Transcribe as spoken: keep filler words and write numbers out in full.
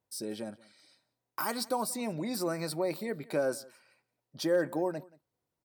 decision. I just don't see him weaseling his way here because Jared Gordon